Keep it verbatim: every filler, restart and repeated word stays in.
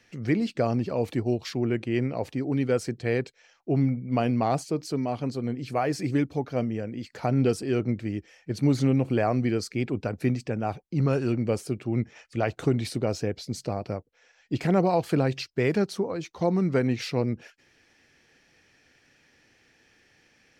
will ich gar nicht auf die Hochschule gehen, auf die Universität, um meinen Master zu machen, sondern ich weiß, ich will programmieren. Ich kann das irgendwie. Jetzt muss ich nur noch lernen, wie das geht und dann finde ich danach immer irgendwas zu tun. Vielleicht gründe ich sogar selbst ein Startup. Ich kann aber auch vielleicht später zu euch kommen, wenn ich schon